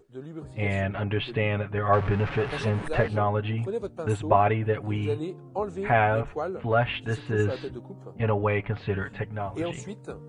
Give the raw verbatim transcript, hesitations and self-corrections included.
and understand that there are benefits in technology. This body that we have, flesh, this is in a way considered technology.